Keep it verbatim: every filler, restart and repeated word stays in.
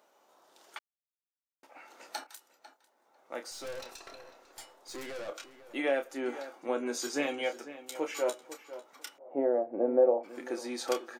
Like so. So you gotta, you gotta have to, when this is in, you have to push up here in the middle because these hook